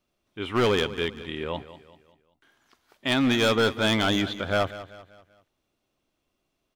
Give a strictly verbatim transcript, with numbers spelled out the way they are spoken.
is really a big deal. And the other thing I used to have